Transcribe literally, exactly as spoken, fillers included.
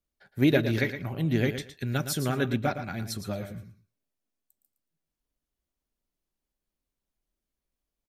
weder direkt noch indirekt in nationale Debatten einzugreifen.